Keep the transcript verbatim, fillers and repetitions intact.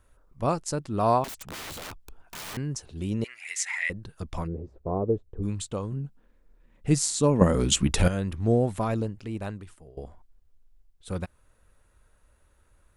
but at last up, and, leaning his head upon his father's tombstone, his sorrows returned more violently than before, so that